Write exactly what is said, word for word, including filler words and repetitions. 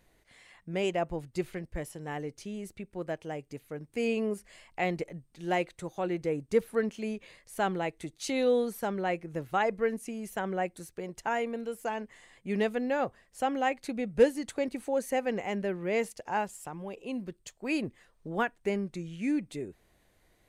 made up of different personalities, people that like different things and like to holiday differently. Some like to chill, some like the vibrancy, some like to spend time in the sun. You never know. Some like to be busy twenty-four seven and the rest are somewhere in between. What then do you do?